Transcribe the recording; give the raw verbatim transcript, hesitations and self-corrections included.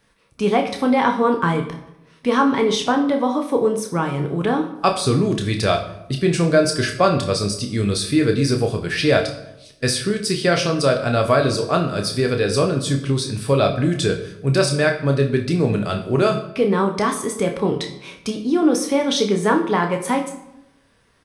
Direkt von der Ahornalb. Wir haben eine spannende Woche vor uns, Ryan, oder? Absolut, Vita. Ich bin schon ganz gespannt, was uns die Ionosphäre diese Woche beschert. Es fühlt sich ja schon seit einer Weile so an, als wäre der Sonnenzyklus in voller Blüte. Und das merkt man den Bedingungen an, oder? Genau das ist der Punkt. Die ionosphärische Gesamtlage zeigt...